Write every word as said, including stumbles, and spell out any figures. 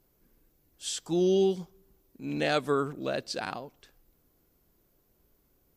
School never lets out.